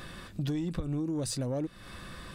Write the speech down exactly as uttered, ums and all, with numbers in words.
دوی په نور وسلوالو